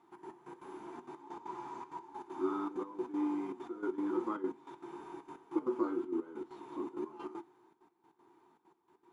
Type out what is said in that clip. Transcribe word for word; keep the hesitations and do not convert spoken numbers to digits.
And I'll be turning at about five and reds, something like that.